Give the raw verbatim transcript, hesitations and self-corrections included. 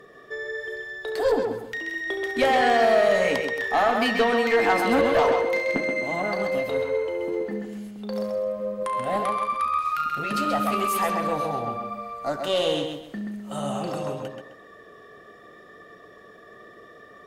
Cool. Yay! I'll be going to your house. No, no, or whatever. Well, Luigi, I think it's time to go home. Okay. Uh, I'm going.